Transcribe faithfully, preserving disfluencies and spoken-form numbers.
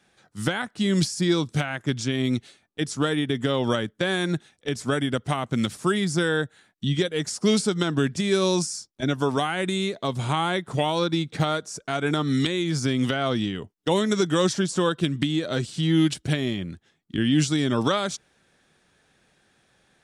Vacuum sealed packaging. It's ready to go right then. It's ready to pop in the freezer. You get exclusive member deals and a variety of high quality cuts at an amazing value. Going to the grocery store can be a huge pain. You're usually in a rush.